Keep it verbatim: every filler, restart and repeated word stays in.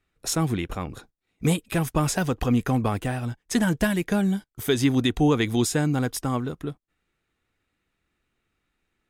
sans vous les prendre. Mais quand vous pensez à votre premier compte bancaire, tu sais, dans le temps à l'école, là, vous faisiez vos dépôts avec vos scènes dans la petite enveloppe. Là.